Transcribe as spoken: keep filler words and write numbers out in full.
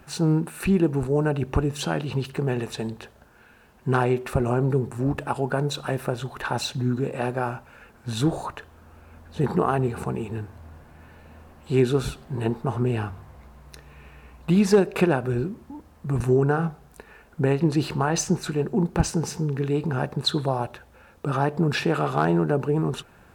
Es sind viele Bewohner, die polizeilich nicht gemeldet sind. Neid, Verleumdung, Wut, Arroganz, Eifersucht, Hass, Lüge, Ärger, Sucht sind nur einige von ihnen. Jesus nennt noch mehr. Diese Kellerbewohner melden sich meistens zu den unpassendsten Gelegenheiten zu Wort, bereiten uns Scherereien oder bringen uns